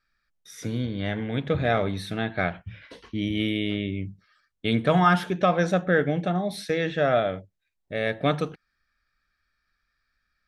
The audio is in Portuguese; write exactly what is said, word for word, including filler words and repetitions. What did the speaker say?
Sim, é muito real isso, né, cara? E então acho que talvez a pergunta não seja é, quanto